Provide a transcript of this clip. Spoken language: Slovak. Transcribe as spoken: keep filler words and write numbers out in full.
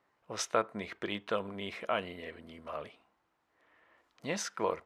ostatných prítomných ani nevnímali. Neskôr